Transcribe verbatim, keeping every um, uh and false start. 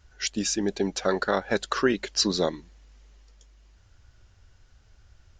stieß sie mit dem Tanker "Head Creek" zusammen.